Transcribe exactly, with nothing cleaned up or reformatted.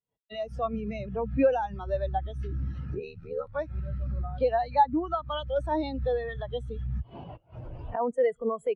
Eso a mí me rompió el alma, de verdad que sí. Y pido pues que haya ayuda para toda esa gente, de verdad que sí. Aún se desconoce